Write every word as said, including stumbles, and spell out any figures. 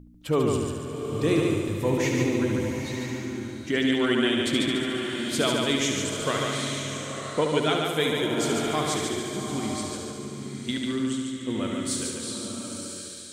Tozer Daily Devotional Readings. January nineteenth, Salvation's Price. But without faith it is impossible to please Him. Hebrews eleven six.